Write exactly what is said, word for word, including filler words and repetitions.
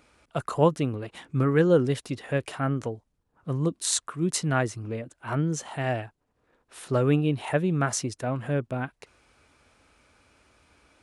Accordingly, Marilla lifted her candle and looked scrutinizingly at Anne's hair, flowing in heavy masses down her back.